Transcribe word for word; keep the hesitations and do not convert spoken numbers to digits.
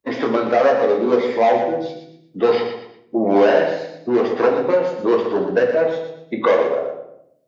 instrumentada per dues flautes, dos oboès, dues trompes, dues trompetes i corda.